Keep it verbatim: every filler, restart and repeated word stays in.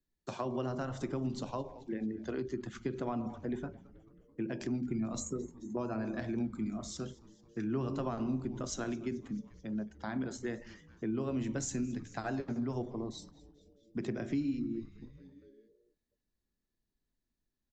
صحاب ولا هتعرف تكون صحاب، لأن طريقة التفكير طبعا مختلفة. الأكل ممكن يأثر، البعد عن الأهل ممكن يأثر، اللغة طبعا ممكن تأثر عليك جدا إنك تتعامل. أصل اللغة مش بس إنك تتعلم لغة وخلاص، بتبقى فيه.